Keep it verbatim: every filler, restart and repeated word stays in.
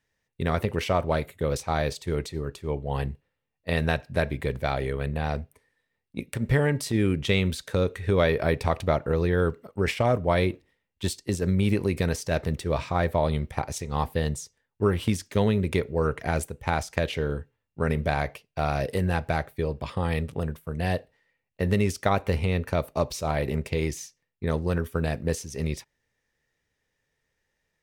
you know, I think Rachaad White could go as high as two oh two or two oh one, and that, that'd be good value. And uh, compare him to James Cook, who I, I talked about earlier. Rachaad White just is immediately going to step into a high volume passing offense where he's going to get work as the pass catcher running back uh, in that backfield behind Leonard Fournette. And then he's got the handcuff upside in case, you know, Leonard Fournette misses any time.